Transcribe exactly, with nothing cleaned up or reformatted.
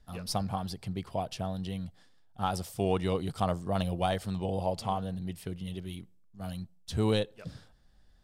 Um, yep. Sometimes it can be quite challenging. Uh, as a forward, you're, you're kind of running away from the ball the whole time. Then in the midfield, you need to be running to it. Yep.